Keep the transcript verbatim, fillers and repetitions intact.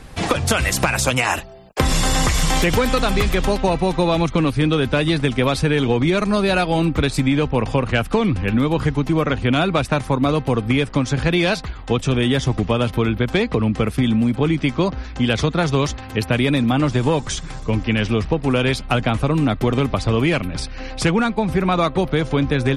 Colchones para soñar. Te cuento también que poco a poco vamos conociendo detalles del que va a ser el gobierno de Aragón presidido por Jorge Azcón. El nuevo Ejecutivo Regional va a estar formado por diez consejerías, ocho de ellas ocupadas por el P P, con un perfil muy político, y las otras dos estarían en manos de Vox, con quienes los populares alcanzaron un acuerdo el pasado viernes. Según han confirmado a COPE, fuentes del